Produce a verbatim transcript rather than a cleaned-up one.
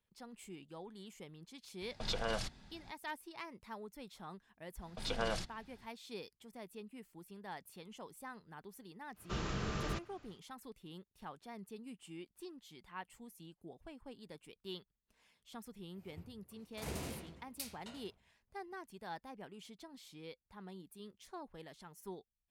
争取游离选民支持。因 S R C 案贪污罪成，而从去年八月开始就在监狱服刑的前首相拿督斯里纳吉，昨天入禀上诉庭，挑战监狱局禁止他出席国会会议的决定。上诉庭原定今天进行案件管理，但纳吉的代表律师证实，他们已经撤回了上诉。